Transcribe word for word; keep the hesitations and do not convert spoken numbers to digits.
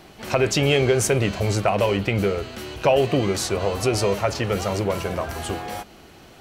他的经验跟身体同时达到一定的高度的时候，这时候他基本上是完全挡不住。